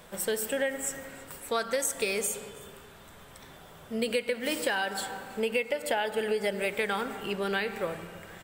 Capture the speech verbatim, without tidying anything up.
So students, for this case, negatively charged, negative charge will be generated on ebonite rod.